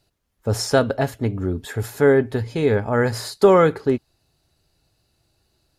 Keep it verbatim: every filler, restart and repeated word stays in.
The sub-ethnic groups referred to here are historically